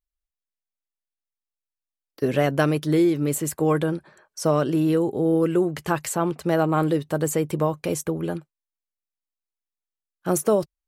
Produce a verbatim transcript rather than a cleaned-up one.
Du räddar mitt liv, missus Gordon, sa Leo och log tacksamt medan han lutade sig tillbaka i stolen. Han